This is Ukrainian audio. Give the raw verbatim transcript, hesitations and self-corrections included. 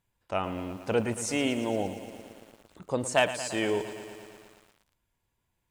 там, традиційну концепцію